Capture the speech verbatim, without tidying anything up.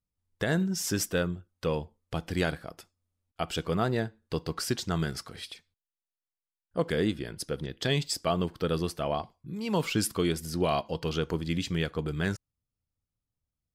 Ten system to patriarchat, a przekonanie to toksyczna męskość. Okej, okay, więc pewnie część z panów, która została, mimo wszystko jest zła o to, że powiedzieliśmy jakoby męskość.